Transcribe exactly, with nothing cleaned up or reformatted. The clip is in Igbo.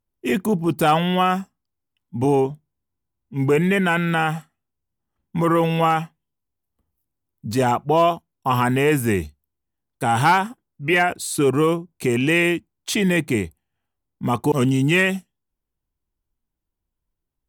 Ịkụpụta nwa bụ mgbe nne na nna mụrụ nwa ji akpọ ọhaneze ka ha bịa soro kelee Chineke maka onyinye